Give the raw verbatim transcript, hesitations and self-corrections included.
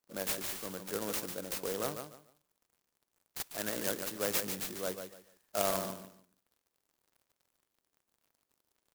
message from a journalist in Venezuela, and then, you know, he writes me, he's like, um,